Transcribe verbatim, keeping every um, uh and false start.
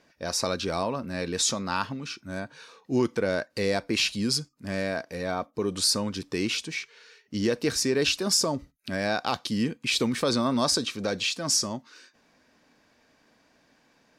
é a sala de aula, né, lecionarmos, né? Outra é a pesquisa, né, é a produção de textos, e a terceira é a extensão. É, aqui estamos fazendo a nossa atividade de extensão.